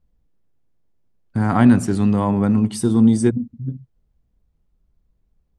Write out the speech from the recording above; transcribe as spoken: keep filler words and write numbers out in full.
Ha, aynen sezon devamı. Ben on iki sezonu izledim.